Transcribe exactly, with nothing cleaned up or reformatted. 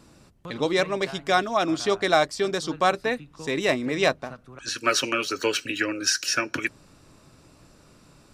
El gobierno mexicano anunció que la acción de su parte sería inmediata. Es más o menos de dos millones, quizá un poquito.